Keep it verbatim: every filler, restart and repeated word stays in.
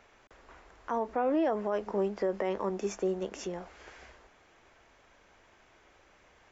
I'll probably avoid going to the bank on this day next year.